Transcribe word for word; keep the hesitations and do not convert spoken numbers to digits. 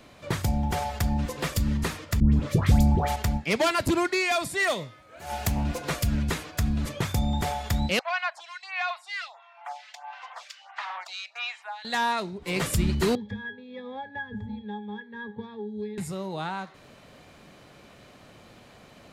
E bwana turudie au sio? E bwana turudie au sio? Ulinizalau exi ukaniona sina maana kwa uwezo wako.